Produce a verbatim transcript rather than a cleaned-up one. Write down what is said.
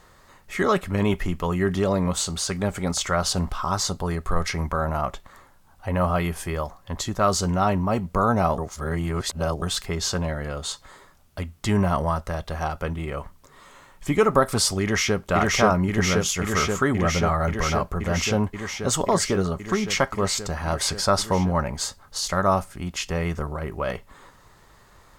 If you're like many people, you're dealing with some significant stress and possibly approaching burnout. I know how you feel. In two thousand nine, my burnout was very worst case scenarios. I do not want that to happen to you. If you go to breakfast leadership dot com, you can register for a free webinar on burnout prevention, as well as get as a free checklist to have successful mornings. Start off each day the right way.